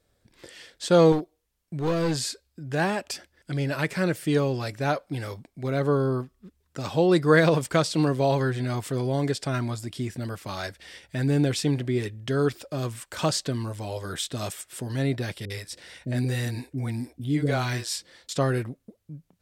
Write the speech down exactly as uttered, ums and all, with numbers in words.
So was that, I mean, I kind of feel like that, you know, whatever the holy grail of custom revolvers, you know, for the longest time was the Keith number five. And then there seemed to be a dearth of custom revolver stuff for many decades. And then when you guys started